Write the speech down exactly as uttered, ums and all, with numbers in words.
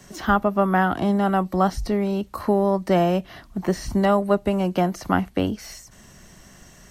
top of a mountain on a blustery, cool day with the snow whipping against my face.